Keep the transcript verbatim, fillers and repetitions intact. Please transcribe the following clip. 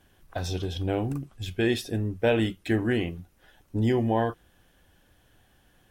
as it is known, is based in Ballygirreen, Newmarket.